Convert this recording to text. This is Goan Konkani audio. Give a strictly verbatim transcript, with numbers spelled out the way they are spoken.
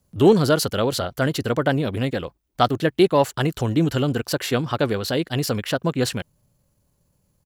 दोन हजार सतरा वर्सा ताणें चित्रपटांनी अभिनय केलो, तातूंतल्या टेक ऑफ आनी थोंडीमुथलम दृक्सक्षीयम हाका वेवसायीक आनी समिक्षात्मक यश मेळ्ळें.